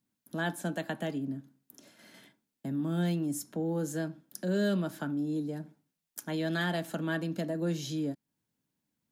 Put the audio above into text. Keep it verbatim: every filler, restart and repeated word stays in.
lá de Santa Catarina. É mãe, esposa, ama a família. A Ionara é formada em pedagogia.